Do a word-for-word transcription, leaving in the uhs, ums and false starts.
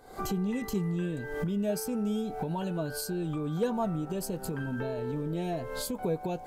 听你的听你，明年是你，我妈里嘛是有一样嘛米的些出门呗，有呢是乖乖